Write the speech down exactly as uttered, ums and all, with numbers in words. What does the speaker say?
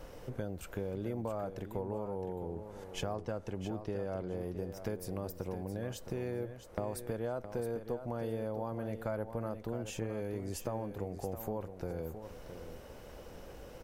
Pentru că limba, tricolorul și alte atribute ale identității noastre românești au speriat tocmai oamenii care până atunci existau într-un confort